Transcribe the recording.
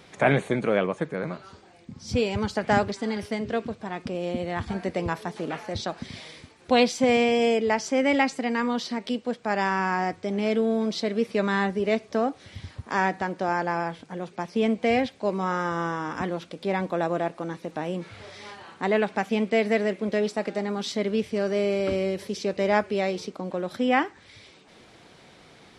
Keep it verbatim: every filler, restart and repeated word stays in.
Está en el centro de Albacete, además. Sí, hemos tratado que esté en el centro pues para que la gente tenga fácil acceso. Pues eh, la sede la estrenamos aquí pues para tener un servicio más directo a, tanto a, las, a los pacientes como a, a los que quieran colaborar con Acepain. ¿Vale? Los pacientes, desde el punto de vista que tenemos servicio de fisioterapia y psicooncología,